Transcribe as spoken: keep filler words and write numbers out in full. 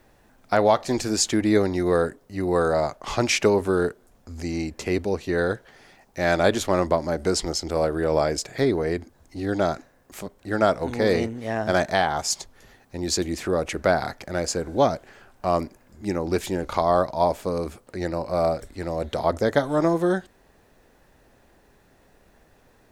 I walked into the studio and you were you were uh, hunched over the table here, and I just went about my business until I realized, hey, Wade, you're not you're not okay. Mm, yeah. And I asked, and you said you threw out your back, and I said, what? Um, you know, lifting a car off of you know uh you know a dog that got run over.